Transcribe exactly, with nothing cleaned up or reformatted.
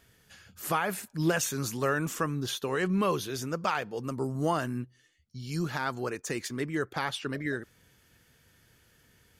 Five lessons learned from the story of Moses in the Bible. Number one, you have what it takes. And maybe you're a pastor, maybe you're